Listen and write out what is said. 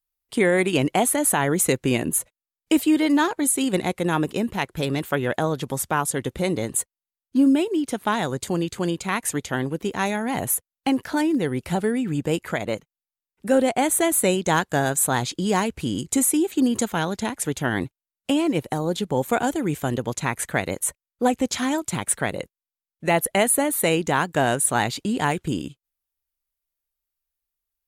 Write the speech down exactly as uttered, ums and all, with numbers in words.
Security and S S I recipients. If you did not receive an economic impact payment for your eligible spouse or dependents, you may need to file a twenty twenty tax return with the I R S and claim the Recovery Rebate Credit. Go to ssa.gov slash EIP to see if you need to file a tax return and if eligible for other refundable tax credits, like the Child Tax Credit. That's ssa.gov slash EIP.